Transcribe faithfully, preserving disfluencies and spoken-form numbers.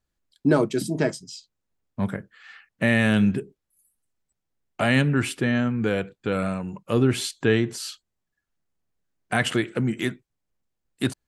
No, just in Texas. Okay. And I understand that um, other states actually, I mean, it it's